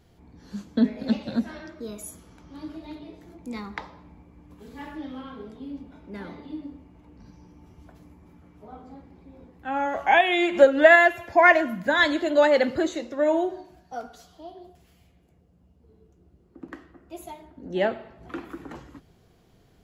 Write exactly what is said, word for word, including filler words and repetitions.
Can I get some? Yes. Mom, can I get some? No. I'm talking to Mom and you. No. You. Well, I'm talking to you. All right, the last part is done. You can go ahead and push it through. Okay. This side? Yep.